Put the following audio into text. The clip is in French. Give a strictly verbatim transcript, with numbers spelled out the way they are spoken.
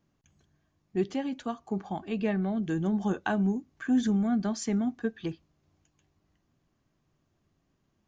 Le territoire comprend également de nombreux hameaux plus ou moins densément peuplés.